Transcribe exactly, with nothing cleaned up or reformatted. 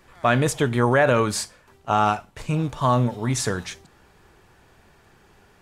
by Mister Guerretto's uh, ping pong research.